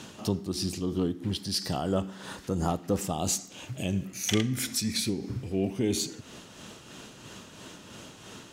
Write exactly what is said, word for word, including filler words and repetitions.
und das ist logarithmisch die Skala, dann hat er fast ein fünfzig so hohes